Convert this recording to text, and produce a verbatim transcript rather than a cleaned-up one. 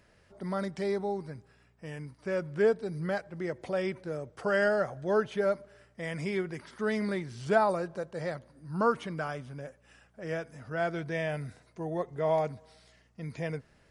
The money tables and, and said this is meant to be a place of prayer, of worship, and he was extremely zealous that they have merchandise in it, it rather than for what God intended.